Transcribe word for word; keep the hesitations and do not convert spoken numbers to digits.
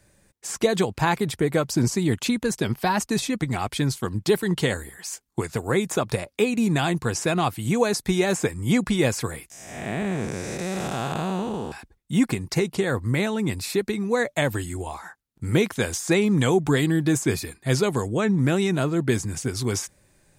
Schedule package pickups and see your cheapest and fastest shipping options from different carriers. With rates up to eighty-nine percent off U S P S and U P S rates. You can take care of mailing and shipping wherever you are. Make the same no-brainer decision as over one million other businesses with